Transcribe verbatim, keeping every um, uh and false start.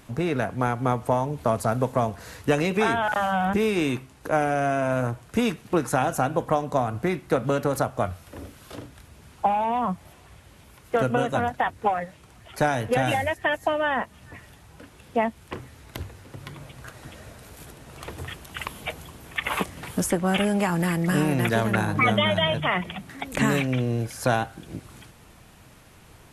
พี่แหละมามาฟ้องต่อศาลปกครองอย่างนี้พี่พี่พี่ปรึกษาศาลปกครองก่อนพี่จดเบอร์โทรศัพท์ก่อนอ๋อจดเบอร์โทรศัพท์ก่อนใช่เดี๋ยวเดี๋ยวนะคะเพราะว่ารู้สึกว่าเรื่องยาวนานมากนะยาวนานได้ได้ค่ะหนึ่งสะ